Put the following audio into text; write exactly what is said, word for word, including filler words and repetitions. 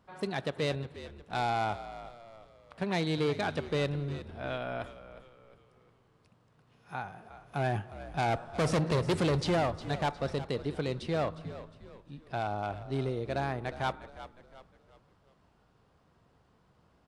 ซึ่งอาจจะเป็นข้างในรีเลย์ก็อาจจะเป็นอะไรเปอร์เซนเทจดิฟเฟอเรนเชียลนะครับเปอร์เซนเทจดิฟเฟอเรนเชียลรีเลย์ก็ได้นะครับ